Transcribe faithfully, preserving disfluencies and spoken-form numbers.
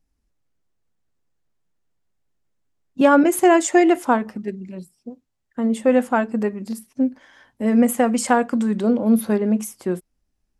Ya mesela şöyle fark edebilirsin. Hani şöyle fark edebilirsin. Ee, mesela bir şarkı duydun, onu söylemek istiyorsun.